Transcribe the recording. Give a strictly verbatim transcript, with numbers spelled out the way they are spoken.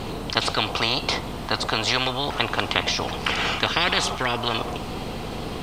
that's complete, that's consumable and contextual. The hardest problem